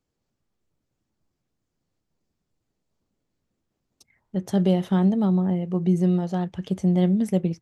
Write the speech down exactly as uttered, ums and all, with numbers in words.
E, tabii efendim ama e, bu bizim özel paket indirimimizle birlikte